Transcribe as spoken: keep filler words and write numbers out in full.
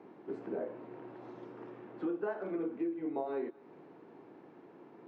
today. So with that, I'm going to give you my